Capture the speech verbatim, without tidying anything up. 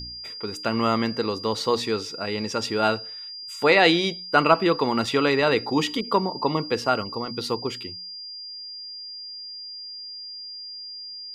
pues están nuevamente los dos socios ahí en esa ciudad. ¿Fue ahí tan rápido como nació la idea de Kushki? ¿Cómo, cómo empezaron? ¿Cómo empezó Kushki?